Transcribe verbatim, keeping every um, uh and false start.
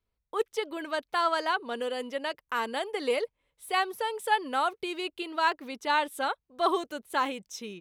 उच्च गुणवत्तावला मनोरंजनक आनन्द लेल सैमसंग सँ नव टीवी किनबाक विचारसँ बहुत उत्साहित छी।